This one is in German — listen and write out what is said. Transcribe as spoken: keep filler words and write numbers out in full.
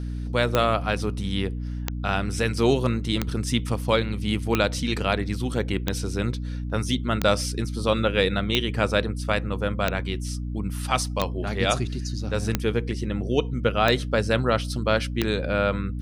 Weather, also die ähm, Sensoren, die im Prinzip verfolgen, wie volatil gerade die Suchergebnisse sind, dann sieht man das insbesondere in Amerika seit dem zweiten November, da geht es unfassbar hoch her. Da geht's richtig zur Sache. Da sind wir wirklich in einem roten Bereich, bei SEMrush zum Beispiel, ähm,